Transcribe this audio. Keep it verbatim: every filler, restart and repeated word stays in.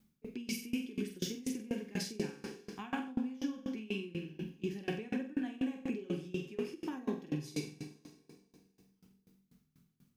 πίστη και εμπιστοσύνη στη διαδικασία. Άρα νομίζω ότι η θεραπεία πρέπει να είναι επιλογή και όχι παρότρινση.